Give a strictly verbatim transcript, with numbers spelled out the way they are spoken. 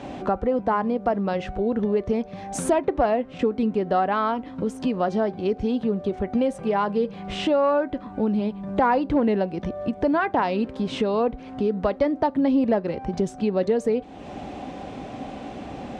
कपड़े उतारने पर मजबूर हुए थे। सेट पर शूटिंग के दौरान उसकी वजह ये थी कि उनकी फिटनेस के आगे शर्ट उन्हें टाइट होने लगे थे, इतना टाइट कि शर्ट के बटन तक नहीं लग रहे थे, जिसकी वजह से